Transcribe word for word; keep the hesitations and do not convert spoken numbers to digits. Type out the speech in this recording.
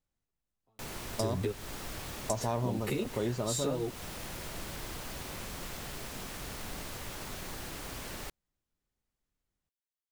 تبدأ أسعارهم ممكن كويسة مثلا. so